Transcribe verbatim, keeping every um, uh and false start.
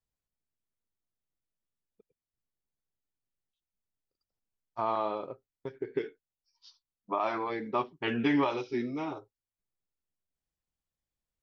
हाँ। भाई वो एकदम एंडिंग वाला सीन ना।